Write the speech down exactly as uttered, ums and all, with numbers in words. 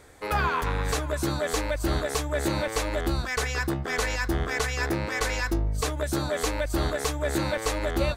Sube, sube, sube, sube, sube, sube, sube, tu perrea, tu perrea, tu perrea, tu perrea. Sube, sube, sube, sube, sube, sube, sube.